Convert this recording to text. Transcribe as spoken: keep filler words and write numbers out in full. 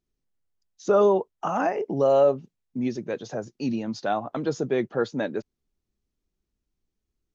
So I love music that just has E D M style. I'm just a big person that just